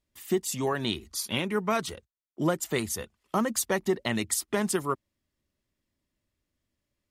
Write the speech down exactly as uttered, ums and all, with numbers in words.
fits your needs and your budget. Let's face it, unexpected and expensive repairs